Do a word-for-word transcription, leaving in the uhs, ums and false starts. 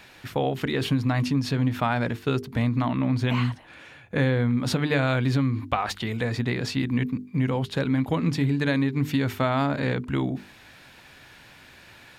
for, fordi jeg synes nitten syvoghalvfems er det fedeste bandnavn nogensinde. Ja, øhm, og så vil jeg ligesom bare stjæle deres idé og sige et nyt, nyt årstal. Men grunden til hele det der nitten fireogfyrre øh, blev